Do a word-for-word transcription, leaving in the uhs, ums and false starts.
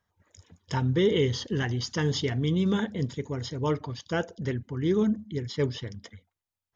També és la distància mínima entre qualsevol costat del polígon i el seu centre.